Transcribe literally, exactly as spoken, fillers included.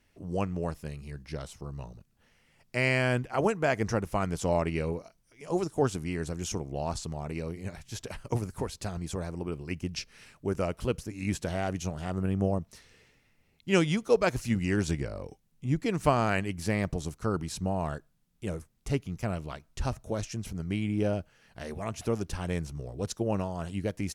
one more thing here just for a moment. And I went back and tried to find this audio. Over the course of years, I've just sort of lost some audio. You know, just over the course of time, you sort of have a little bit of leakage with uh, clips that you used to have. You just don't have them anymore. You know, you go back a few years ago, you can find examples of Kirby Smart, you know, taking kind of like tough questions from the media. Hey, why don't you throw the tight ends more? What's going on? You got these